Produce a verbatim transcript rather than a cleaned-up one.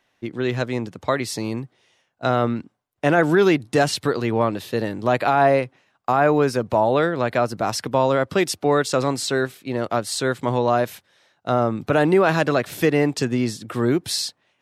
really heavy into the party scene. Um, and I really desperately wanted to fit in. Like I, I was a baller. Like I was a basketballer. I played sports. I was on surf. You know, I've surfed my whole life. Um, but I knew I had to like fit into these groups.